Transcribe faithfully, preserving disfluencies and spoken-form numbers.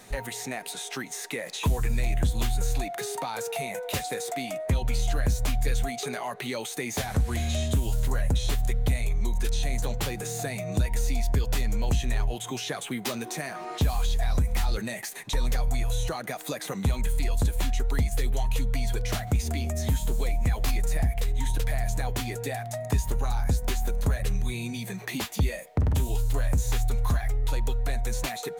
Every snap's a street sketch. Coordinators losing sleep cause spies can't catch that speed. They'll be stressed, deep as reach, and the R P O stays out of reach. Dual threat, shift the game, move the chains, don't play the same. Legacies built in motion now, old school shouts, we run the town. Josh Allen, Kyler next, Jalen got wheels, Stroud got flex. From young to fields to future breeds, they want Q Bs with track meet speeds. Used to wait, now we attack. Used to pass, now we adapt. This the rise, this the threat, and we ain't even peaked yet. Dual threat, system cracked, playbook bent, then snatched it back.